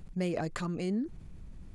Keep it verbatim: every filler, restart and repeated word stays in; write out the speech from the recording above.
May I come in?